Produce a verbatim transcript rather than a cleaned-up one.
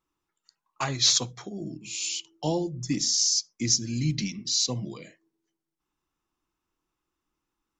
I suppose all this is leading somewhere.